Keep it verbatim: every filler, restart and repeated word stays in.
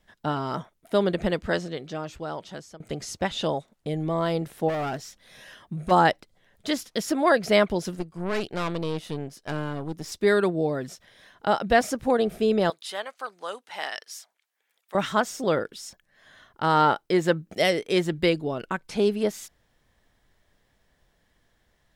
Uh, Film Independent President Josh Welch has something special in mind for us. But just some more examples of the great nominations uh, with the Spirit Awards. Uh, Best Supporting Female, Jennifer Lopez for Hustlers uh, is a is a big one. Octavia